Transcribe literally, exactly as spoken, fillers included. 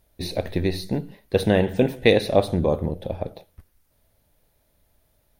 Aktivisten, das nur einen fünf PS Außenbordmotor hat.